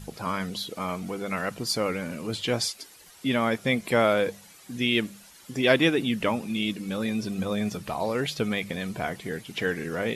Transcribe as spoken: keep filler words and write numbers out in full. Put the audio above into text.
times um, within our episode, and it was just, you know, I think uh, the the idea that you don't need millions and millions of dollars to make an impact here to charity, right?